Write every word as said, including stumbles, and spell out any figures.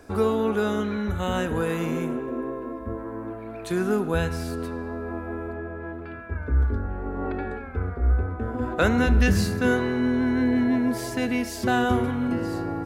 Golden highway to the west, and the distant city sounds